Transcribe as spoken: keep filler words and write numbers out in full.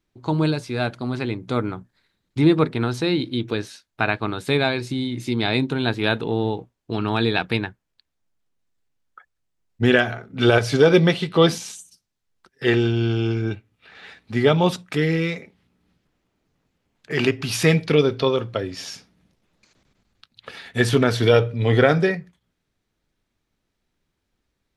cómo es la ciudad, cómo es el entorno. Dime porque no sé y, y pues para conocer a ver si, si me adentro en la ciudad o, o no vale la pena. Mira, la Ciudad de México es el, digamos que el epicentro de todo el país. Es una ciudad muy grande,